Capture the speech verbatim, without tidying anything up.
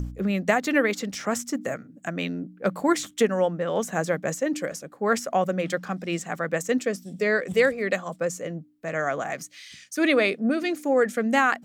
I mean, that generation trusted them. I mean, of course, General Mills has our best interests. Of course, all the major companies have our best interests. They're they're here to help us and better our lives. So anyway, moving forward from that,